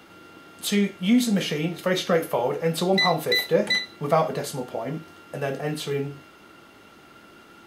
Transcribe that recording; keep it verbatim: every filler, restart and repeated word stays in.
To use the machine, it's very straightforward. Enter one pound fifty without a decimal point, and then enter in